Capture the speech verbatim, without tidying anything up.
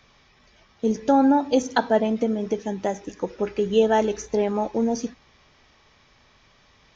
El tono es aparentemente fantástico porque lleva al extremo una situación absurda.